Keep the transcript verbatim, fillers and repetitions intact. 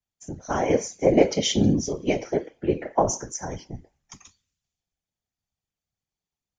Preis der Lettischen Sowjetrepublik ausgezeichnet.